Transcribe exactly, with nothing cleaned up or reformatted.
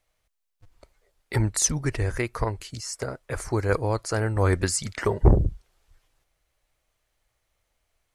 Im Zuge der Reconquista erfuhr der Ort seine Neubesiedlung.